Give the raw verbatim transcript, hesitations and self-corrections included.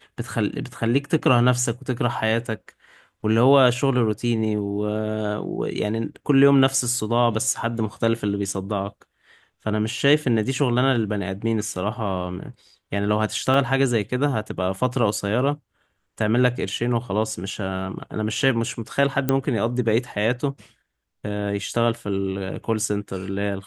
بتخل... بتخليك تكره نفسك وتكره حياتك، واللي هو شغل روتيني ويعني و... ويعني كل يوم نفس الصداع، بس حد مختلف اللي بيصدعك. فانا مش شايف ان دي شغلانه للبني ادمين الصراحه. يعني لو هتشتغل حاجه زي كده هتبقى فتره قصيره، تعمل لك قرشين وخلاص. مش ه... انا مش شايف، مش متخيل حد ممكن يقضي بقيه حياته آه، يشتغل في الكول سنتر اللي هي